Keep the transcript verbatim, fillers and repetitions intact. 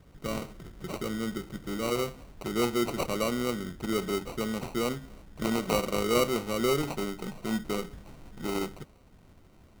está especialmente titulada "Tres veces al año el Ministerio de Protección Nacional tiene que arraigar los valores desde el punto de vista